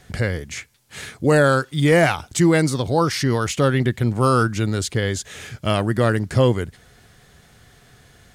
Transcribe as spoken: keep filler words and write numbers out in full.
page. Where, yeah, two ends of the horseshoe are starting to converge in this case uh, regarding COVID.